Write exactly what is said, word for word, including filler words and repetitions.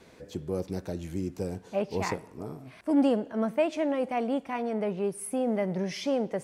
që bëhet nga kaq vite. E qartë. Fu ndim, më thej që në Itali ka një ndërgjegjësim dhe ndryshim të